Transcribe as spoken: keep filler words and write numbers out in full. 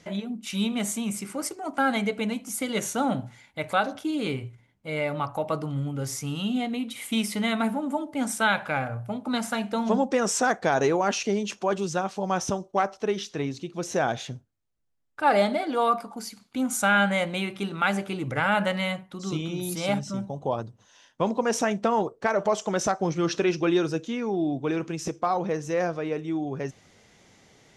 E um time, assim, se fosse montar, né, independente de seleção, é claro que é uma Copa do Mundo, assim, é meio difícil, né? Mas vamos, vamos pensar, cara. Vamos começar, então. Vamos pensar, cara. Eu acho que a gente pode usar a formação quatro três três. O que que você acha? Cara, é melhor que eu consigo pensar, né? Meio aquele, mais equilibrada, né? Tudo, tudo Sim, sim, certo. sim, concordo. Vamos começar então. Cara, eu posso começar com os meus três goleiros aqui: o goleiro principal, o reserva e ali o